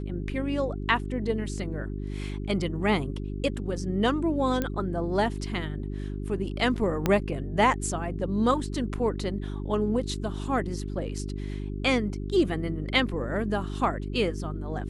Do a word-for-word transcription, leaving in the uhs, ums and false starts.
imperial after-dinner singer, and in rank it was number one on the left hand, for the emperor reckoned that side the most important on which the heart is placed, and even in an emperor the heart is on the left